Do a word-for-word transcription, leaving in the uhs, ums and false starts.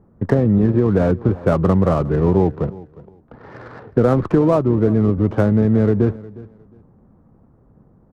якая не з'яўляецца сябрам Рады Еўропы. Іранскія ўлады ўвялі надзвычайныя меры бяспекі